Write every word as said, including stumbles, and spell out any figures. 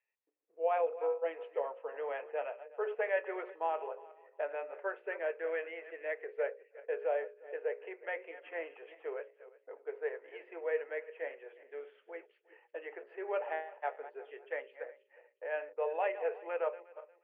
wild brainstorm for a new antenna. First thing I do is model it. And then the first thing I do in EasyNet is I, is I, is I keep making changes to it, because they have an easy way to make changes and do sweeps. And you can see what ha- happens as you change things. And the light has lit up